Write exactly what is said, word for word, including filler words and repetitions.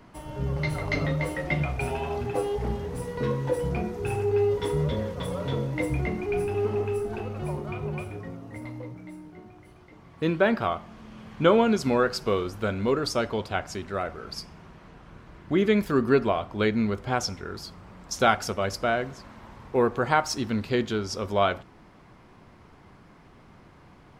In Bangkok, no one is more exposed than motorcycle taxi drivers. Weaving through gridlock laden with passengers, stacks of ice bags, or perhaps even cages of live